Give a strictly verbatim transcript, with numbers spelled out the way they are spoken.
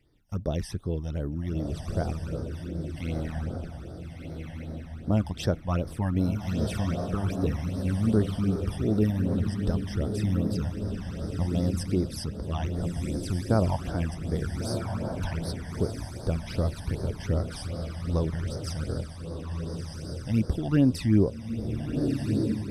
a bicycle that I really was proud of, and my Uncle Chuck bought it for me, and it was for my birthday. And I remember he pulled in one of his dump trucks. He owns a, a landscape supply company, and so he's got all kinds of various types of equipment, dump trucks, pickup trucks, loaders, et cetera. And he pulled into